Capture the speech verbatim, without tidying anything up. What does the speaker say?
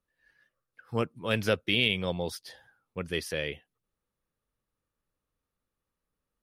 what ends up being almost, what did they say?